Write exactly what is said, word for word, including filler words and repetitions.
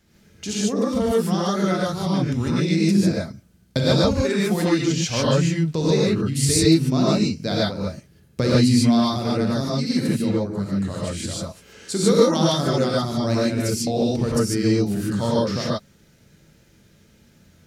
Just order pie from rock auto dot com and bring it into them. And they'll put it in for you and charge you the labor. You save money that way by using rock auto dot com, even if you don't work on your cars yourself. So go to rock auto dot com right now. It's all parts available for your car or truck.